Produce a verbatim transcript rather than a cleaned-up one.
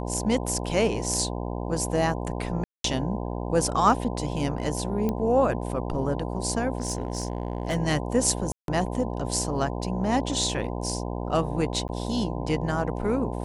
Smith's case was that the commission was offered to him as a reward for political services, and that this was a method of selecting magistrates, of which he did not approve.